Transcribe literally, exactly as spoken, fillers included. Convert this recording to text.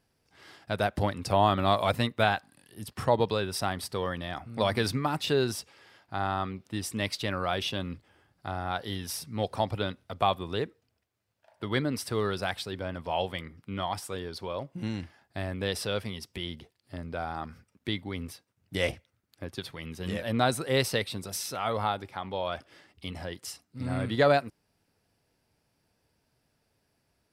at that point in time. And I, I think that it's probably the same story now. Mm. Like as much as um, this next generation uh, is more competent above the lip, the women's tour has actually been evolving nicely as well. Mm. And their surfing is big and um, big wins. Yeah. It just wins. And, yeah. and those air sections are so hard to come by in heats. You mm. know, if you go out and